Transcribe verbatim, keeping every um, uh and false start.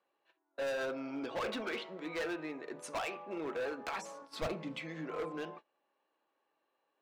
Ähm, heute möchten wir gerne den zweiten oder das zweite Türchen öffnen.